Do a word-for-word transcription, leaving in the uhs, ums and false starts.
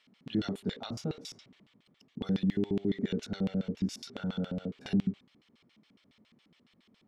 you have the assets, where you will get uh, this uh, ten